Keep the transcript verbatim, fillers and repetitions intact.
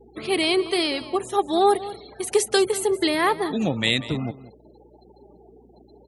Gerente, por favor, es que estoy desempleada. Un momento, un momento.